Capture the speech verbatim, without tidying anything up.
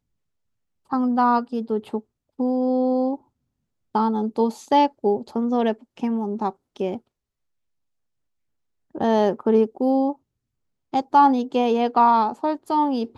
상대하기도 좋고, 나는 또 세고, 전설의 포켓몬답게. 그래, 그리고 일단 이게 얘가 설정이